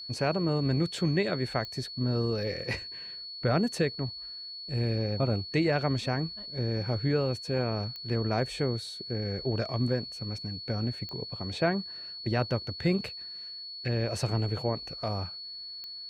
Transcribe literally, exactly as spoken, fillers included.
koncerter med, men nu turnerer vi faktisk med øh, børnetekno. Øh, Hvordan? D R Ramasjang øh, har hyret os til at lave live shows. Øh, Oda Omvendt, som er sådan en børnefigur på Ramasjang, og jeg er doktor Pink, øh, og så render vi rundt og